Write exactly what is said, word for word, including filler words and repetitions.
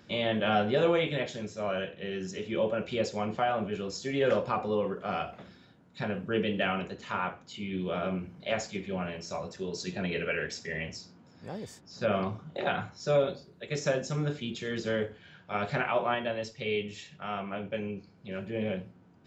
And uh, the other way you can actually install it is if you open a P S one file in Visual Studio, it'll pop a little uh, kind of ribbon down at the top to um, ask you if you want to install the tool, so you kind of get a better experience. Nice. So yeah, so like I said, some of the features are uh, kind of outlined on this page. Um, I've been you know doing a